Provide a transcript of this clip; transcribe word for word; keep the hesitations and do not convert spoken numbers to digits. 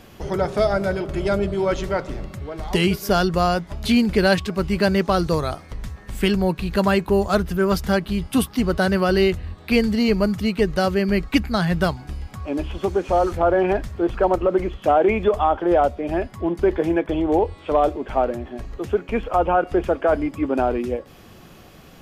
तेईस साल बाद चीन के राष्ट्रपति का नेपाल दौरा। फिल्मों की कमाई को अर्थव्यवस्था की चुस्ती बताने वाले केंद्रीय मंत्री के दावे में कितना है दम? एन एस एस ओ पे सवाल उठा रहे हैं तो इसका मतलब है कि सारी जो आंकड़े आते हैं उन पे कहीं न कहीं वो सवाल उठा रहे हैं। तो फिर किस आधार पे सरकार नीति बना रही है?